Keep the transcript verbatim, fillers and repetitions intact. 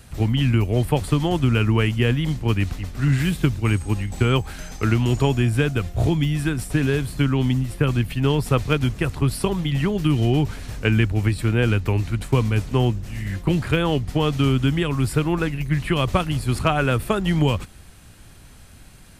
promis le renforcement de la loi Egalim pour des prix plus justes pour les producteurs. Le montant des aides promises s'élève selon le ministère des Finances à près de quatre cents millions d'euros. Les professionnels attendent toutefois maintenant du concret. En point de, de mire, le salon de l'agriculture à Paris, ce sera à la fin du mois.